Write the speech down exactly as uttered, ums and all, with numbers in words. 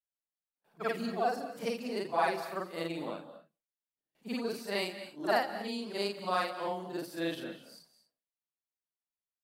He wasn't taking advice from anyone. He was saying, let me make my own decisions.